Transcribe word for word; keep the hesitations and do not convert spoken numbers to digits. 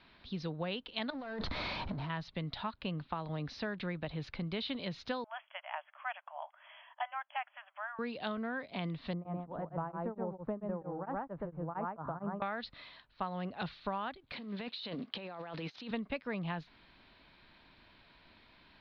He's awake and alert and has been talking following surgery, but his condition is still listed as critical. A North Texas brewery owner and financial advisor will spend the rest of his life behind bars following a fraud conviction. K R L D Stephen Pickering has